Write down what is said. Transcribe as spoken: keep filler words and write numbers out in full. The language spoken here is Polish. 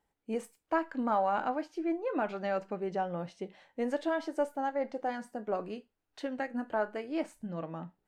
jest tak mała, a właściwie nie ma żadnej odpowiedzialności. Więc zaczęłam się zastanawiać, czytając te blogi, czym tak naprawdę jest norma.